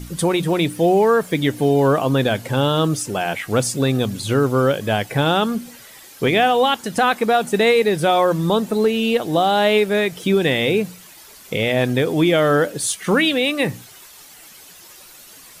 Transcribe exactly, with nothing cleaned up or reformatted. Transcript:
twenty twenty-four, figure four online dot com slash wrestling observer dot com. We got a lot to talk about today. It is our monthly live Q and A, and we are streaming